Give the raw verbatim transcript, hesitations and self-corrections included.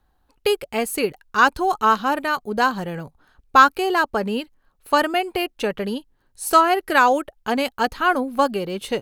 Lactic acid આથો આહારના ઉદાહરણો પાકેલા પનીર, ફરમેન્ટેડ ચટણી, sauerkraut અને અથાણું વગેરે છે.